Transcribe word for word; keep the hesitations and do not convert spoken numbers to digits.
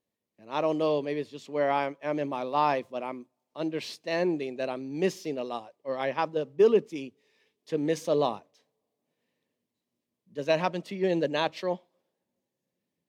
And I don't know, maybe it's just where I am in my life, but I'm understanding that I'm missing a lot, or I have the ability to miss a lot. Does that happen to you in the natural?